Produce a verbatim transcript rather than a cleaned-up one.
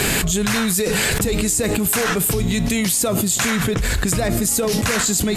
you lose it. Take a second thought before you do something stupid, cause life is so precious. Make